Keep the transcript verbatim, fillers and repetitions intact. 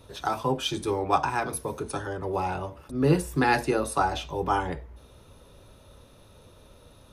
I hope she's doing well. I haven't spoken to her in a while. Miss Mazzeo slash O'Brien.